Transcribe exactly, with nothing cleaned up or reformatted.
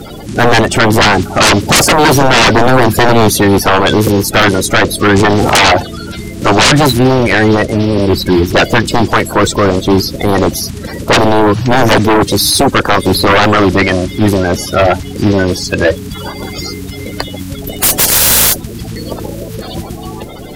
and then it turns on. Um, plus I'm using uh, the new Infinity Series helmet. This is the Stars and Stripes version. Uh, the largest viewing area in the industry. It's got thirteen point four square inches, and it's got a new, new headgear, which is super comfy, so I'm really digging using this, uh, using this today.